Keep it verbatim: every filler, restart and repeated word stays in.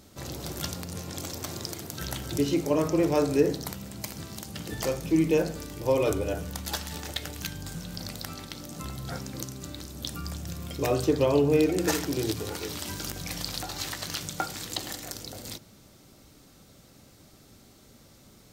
বেশি কড়া করে ভাজলে চচ্চড়িটা ভালো লাগবে না। লালচে ব্রাউন হয়ে এলে এটাকে তুলে নিতে হবে।